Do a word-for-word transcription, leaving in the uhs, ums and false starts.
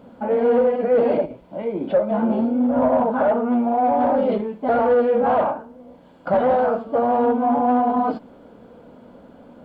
조명인도 하루모 일자리가 그랬소모